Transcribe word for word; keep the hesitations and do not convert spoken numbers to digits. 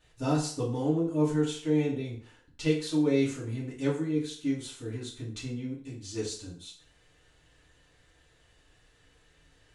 Thus, the moment of her stranding takes away from him every excuse for his continued existence.